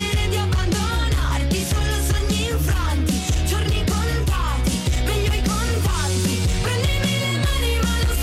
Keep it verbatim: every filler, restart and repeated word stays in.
di abbandonarti, solo sogni infranti, giorni contati, meglio i contanti. Prendimi le mani ma non